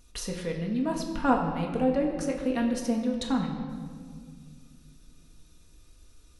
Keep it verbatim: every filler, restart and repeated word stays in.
Cyprian, you must pardon me, but I don't exactly understand your tone.